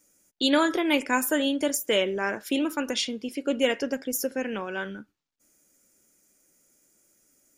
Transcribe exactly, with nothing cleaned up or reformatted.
Inoltre è nel cast di Interstellar, film fantascientifico diretto da Christopher Nolan.